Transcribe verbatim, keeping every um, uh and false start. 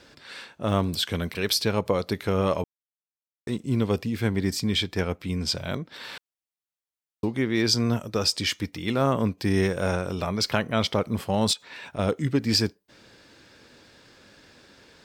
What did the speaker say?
Das können Krebstherapeutika, aber innovative medizinische Therapien sein. So gewesen, dass die Spitäler und die Landeskrankenanstaltenfonds über diese